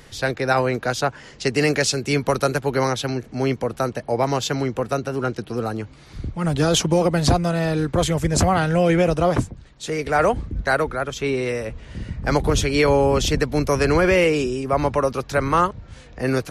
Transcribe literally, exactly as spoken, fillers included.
se han quedado en casa se tienen que sentir importantes porque van a ser muy, muy importantes o vamos a ser muy importantes durante todo el año. Bueno, ya supongo que pensando en el próximo fin de semana, en el nuevo Iber otra vez. Sí, claro, claro, claro, sí. Eh, hemos conseguido siete puntos de nueve y vamos por otros tres más en nuestra